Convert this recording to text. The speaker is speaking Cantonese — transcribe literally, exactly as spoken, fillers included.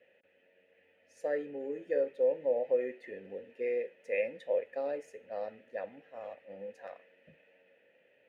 細妹約咗我去屯門嘅井財街食晏飲下午茶